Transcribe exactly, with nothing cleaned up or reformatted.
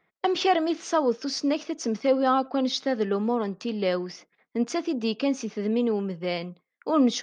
Amek armi tessaweḍ tusnakt ad temtawi akk annect-a d lumuṛ n tilawt, nettat i d-yekkan si tedmi n umdan, ur necwi